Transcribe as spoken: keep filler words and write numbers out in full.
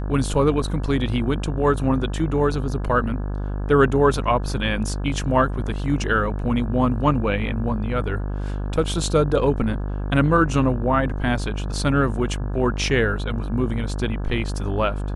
When his toilet was completed, he went towards one of the two doors of his apartment. There were doors at opposite ends, each marked with a huge arrow pointing one one way and one the other. Touched the stud to open it, and emerged on a wide passage, the center of which bore chairs and was moving at a steady pace to the left.